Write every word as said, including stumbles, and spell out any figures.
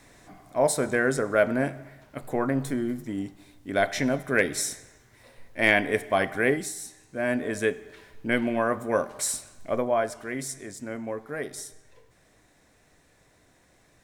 Also, there is a remnant according to the election of grace. And if by grace, then is it no more of works. Otherwise, grace is no more grace.